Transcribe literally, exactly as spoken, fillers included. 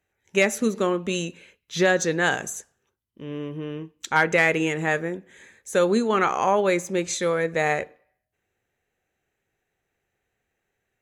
Guess who's going to be judging us? Mm-hmm. Our daddy in heaven. So we want to always make sure that